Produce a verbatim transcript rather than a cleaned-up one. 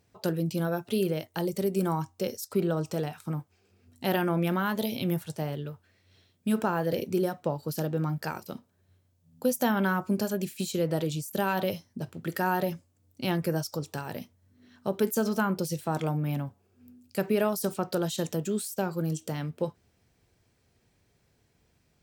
Il ventinove aprile alle tre di notte squillò il telefono. Erano mia madre e mio fratello. Mio padre di lì a poco sarebbe mancato. Questa è una puntata difficile da registrare, da pubblicare e anche da ascoltare. Ho pensato tanto se farla o meno. Capirò se ho fatto la scelta giusta con il tempo.